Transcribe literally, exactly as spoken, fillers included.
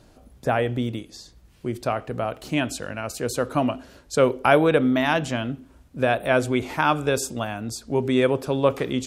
diabetes. We've talked about cancer and osteosarcoma. So I would imagine that as we have this lens, we'll be able to look at each